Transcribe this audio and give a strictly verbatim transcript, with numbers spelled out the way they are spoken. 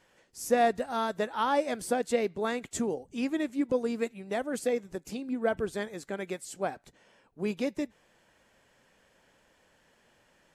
said uh, that I am such a blank tool. Even if you believe it, you never say that the team you represent is going to get swept. We get that.